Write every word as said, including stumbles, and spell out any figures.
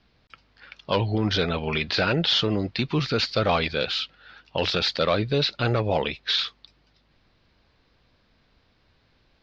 Alguns anabolitzants són un tipus d'esteroides, els esteroides anabòlics.